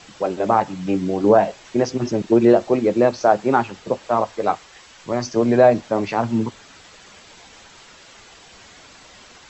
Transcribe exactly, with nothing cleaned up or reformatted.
ولا بعد الجيم والوقت. في ناس مثلا تقول لي لا كل قبلها بساعتين عشان تروح تعرف تلعب، وناس تقول لي لا انت مش عارف